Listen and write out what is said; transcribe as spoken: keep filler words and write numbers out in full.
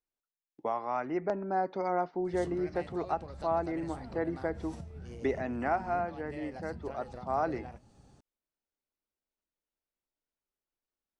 وغالبا ما تعرف جليسة الأطفال المحترفة بأنها جليسة أطفال.